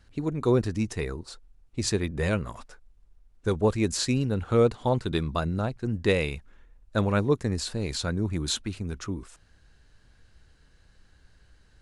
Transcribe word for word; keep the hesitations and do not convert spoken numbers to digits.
He wouldn't go into details. He said he dare not. That what he had seen and heard haunted him by night and day, and when I looked in his face I knew he was speaking the truth.